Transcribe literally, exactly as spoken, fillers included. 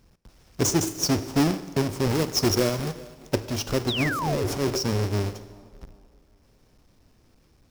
Es ist zu früh, um vorherzusagen, ob die Strategie von Erfolg sein wird.